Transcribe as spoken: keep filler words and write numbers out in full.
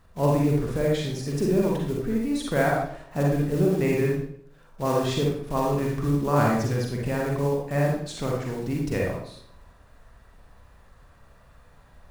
All the imperfections incidental to the previous craft had been eliminated, while the ship followed improved lines in its mechanical and structural details.